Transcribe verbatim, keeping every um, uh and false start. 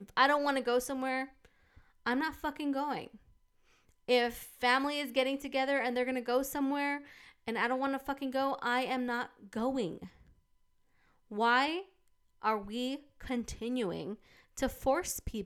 If I don't want to go somewhere, I'm not fucking going. If family is getting together and they're going to go somewhere and I don't want to fucking go, I am not going. Why are we continuing to force people